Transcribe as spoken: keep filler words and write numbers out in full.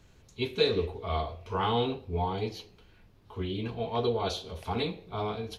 If they look uh, brown, white, green or otherwise uh, funny, uh, it's